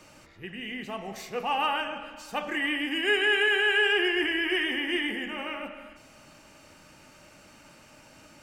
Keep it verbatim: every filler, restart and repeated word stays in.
J'ai mis à mon cheval Sabrine.